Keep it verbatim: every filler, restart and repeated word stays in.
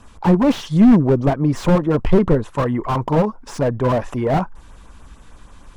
"I wish you would let me sort your papers for you, uncle," said Dorothea.